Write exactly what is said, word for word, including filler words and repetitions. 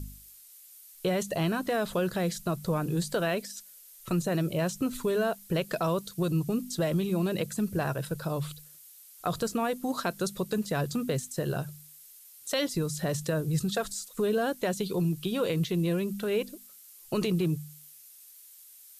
Er ist einer der erfolgreichsten Autoren Österreichs. Von seinem ersten Thriller Blackout wurden rund zwei Millionen Exemplare verkauft. Auch das neue Buch hat das Potenzial zum Bestseller. Celsius heißt der Wissenschaftsthriller, der sich um Geoengineering dreht und in dem